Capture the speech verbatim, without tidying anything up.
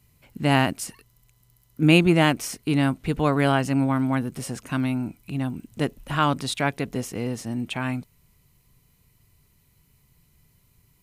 that maybe that's, you know, people are realizing more and more that this is coming, you know, that how destructive this is and trying